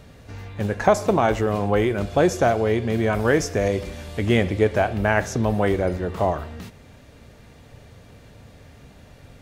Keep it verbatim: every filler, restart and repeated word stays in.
And to customize your own weight and place that weight maybe on race day, again, to get that maximum weight out of your car.